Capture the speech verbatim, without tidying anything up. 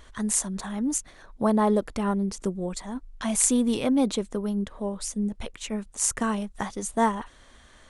And sometimes, when I look down into the water, I see the image of the winged horse in the picture of the sky that is there.